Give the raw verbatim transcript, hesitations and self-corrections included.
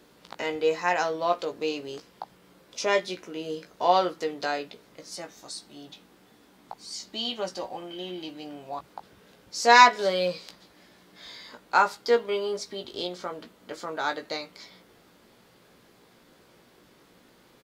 and they had a lot of babies. Tragically, all of them died except for Speed. Speed was the only living one. Sadly, after bringing Speed in from the, from the other tank,